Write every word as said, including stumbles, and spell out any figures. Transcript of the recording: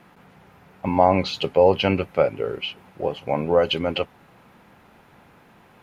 Amongst the Belgian defenders was one regiment of